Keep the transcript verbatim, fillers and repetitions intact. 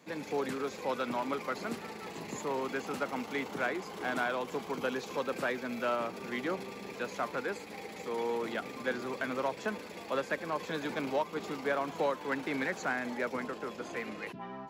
Then four euros for the normal person. So this is the complete price, and I'll also put the list for the price in the video just after this. So yeah, there is another option. Or the second option is you can walk, which will be around for twenty minutes, and we are going to do it the same way.